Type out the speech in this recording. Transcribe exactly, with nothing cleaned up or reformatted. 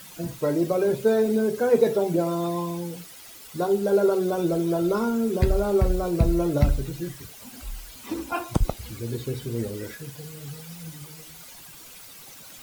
On fallait pas le faire quand il était tombant. La la la la la la la la la la la la la la la la. C'est tout de suite. Je vais laisser sourire le chien.